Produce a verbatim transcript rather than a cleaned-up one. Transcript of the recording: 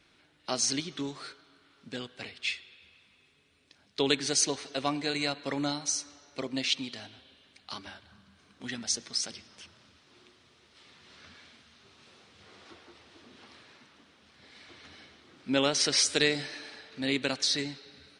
a zlý duch byl pryč. Tolik ze slov Evangelia pro nás, pro dnešní den. Amen. Můžeme se posadit. Milé sestry, milí bratři,